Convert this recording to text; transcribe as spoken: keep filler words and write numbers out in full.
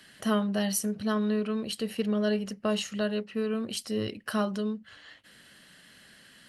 Tamam dersim planlıyorum. İşte firmalara gidip başvurular yapıyorum. İşte kaldığım